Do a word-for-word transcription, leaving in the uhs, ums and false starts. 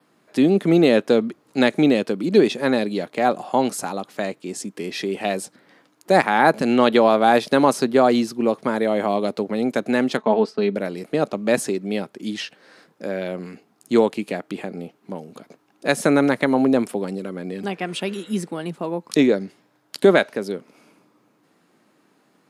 Minél többnek minél több idő és energia kell a hangszálak felkészítéséhez. Tehát nagy alvás, nem az, hogy jaj, izgulok már, jaj, hallgatók megyünk, tehát nem csak a hosszú ébrenlét miatt, a beszéd miatt is öm, jól ki kell pihenni magunkat. Ezt szerintem nekem amúgy nem fog annyira menni. Nekem se, izgulni fogok. Igen. Következő.